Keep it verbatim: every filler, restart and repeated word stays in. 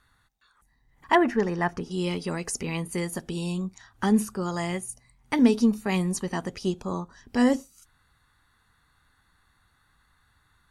I would really love to hear your experiences of being unschoolers and making friends with other people, both